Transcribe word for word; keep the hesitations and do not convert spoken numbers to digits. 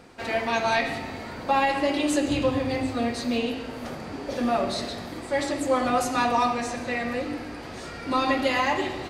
During my life, by thinking of people who influenced me the most. First and foremost, my long list of family, mom and dad,